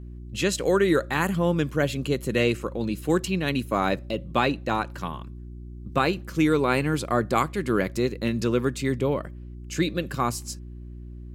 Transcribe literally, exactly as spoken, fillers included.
Just order your at-home impression kit today for only fourteen ninety-five at Byte dot com. Byte clear liners are doctor-directed and delivered to your door. Treatment costs